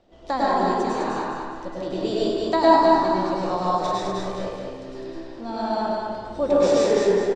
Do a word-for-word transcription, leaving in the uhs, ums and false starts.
氮离钾的比例，氮那边就高高的是水，那或者是